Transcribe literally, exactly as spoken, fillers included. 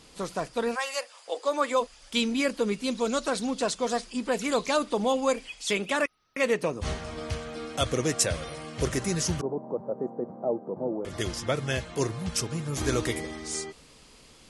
Los tractores Ryder o como yo, que invierto mi tiempo en otras muchas cosas y prefiero que Automower se encargue de todo. Aprovecha, porque tienes un robot cortacésped Automower de Husqvarna por mucho menos de lo que crees.